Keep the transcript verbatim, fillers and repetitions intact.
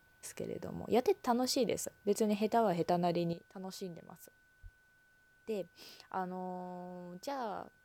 ですけれども、やってて楽しいです。別に下手は下手なりに楽しんでます。で、あのー、じゃあ